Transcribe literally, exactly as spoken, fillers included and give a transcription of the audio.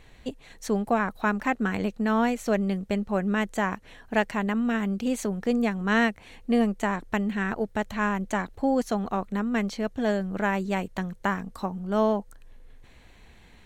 สูงกว่าความคาดหมายเล็กน้อยส่วนหนึ่งเป็นผลมาจากราคาน้ำมันที่สูงขึ้นอย่างมากเนื่องจากปัญหาอุปทานจากผู้ส่งออกน้ำมันเชื้อเพลิงรายใหญ่ต่างๆของโลก